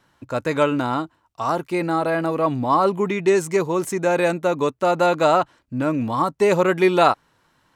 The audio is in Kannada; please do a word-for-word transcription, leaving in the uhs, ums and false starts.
ಕತೆಗಳ್ನ ಆರ್.ಕೆ. ನಾರಾಯಣ್ ಅವ್ರ ಮಾಲ್ಗುಡಿ ಡೇಸ್ಗೆ ಹೋಲ್ಸಿದಾರೆ ಅಂತ ಗೊತ್ತಾದಾಗ ನಂಗ್ ಮಾತೇ ಹೊರಡ್ಲಿಲ್ಲ.